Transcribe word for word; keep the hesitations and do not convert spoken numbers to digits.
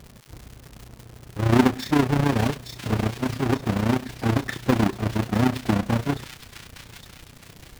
La Direcció General de Recursos Econòmics ha d'expedir els documents comptables